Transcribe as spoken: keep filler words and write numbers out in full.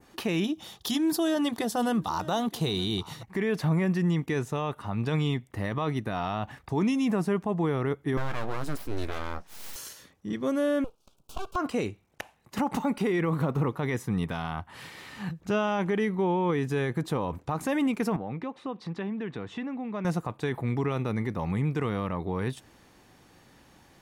K, 김소연님께서는 마당 K, 그리고 정현진님께서 감정이입 대박이다. 본인이 더 슬퍼 보여요 라고 하셨습니다. 이분은 트로판 K, 트로판 K로 가도록 하겠습니다. 자, 그리고 이제 그쵸, 박세민님께서 원격 수업 진짜 힘들죠. 쉬는 공간에서 갑자기 공부를 한다는 게 너무 힘들어요 라고 해주